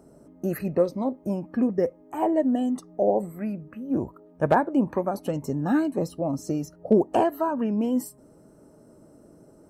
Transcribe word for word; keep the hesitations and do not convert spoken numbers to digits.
if he does not include the element of rebuke. The Bible in Proverbs twenty-nine verse one says, whoever remains